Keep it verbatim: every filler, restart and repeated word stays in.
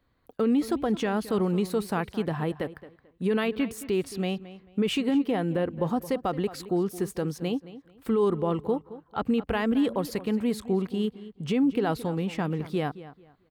انیس سو پنچاس اور انیس سو ساٹھ کی دہائی تک یونائیٹڈ اسٹیٹس میں مشیگن کے اندر بہت سے پبلک اسکول سسٹمز نے فلور بال کو اپنی پرائمری اور سیکنڈری اسکول کی جم کلاسوں میں شامل کیا۔